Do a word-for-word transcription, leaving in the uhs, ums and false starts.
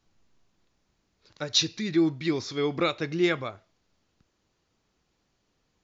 а четыре убил своего брата глеба